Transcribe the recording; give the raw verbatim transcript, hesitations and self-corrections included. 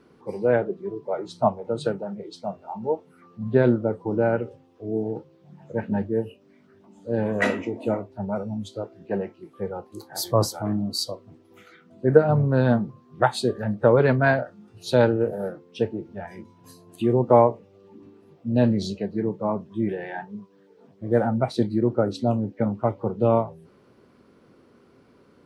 Kurdaya da Diruka İslam'da da serdemli İslam'da ama gel ve kuler o rehnegir جوتيار تمر مستقبل جلكي خيراتي. سباس خانم الصلاة. إذا أم بحث يعني تواري ما صار بشكل يعني ديروكا ناليزي كديروكا ديرة يعني. أجر أم بحث ديروكا إسلامي كانوا ككردا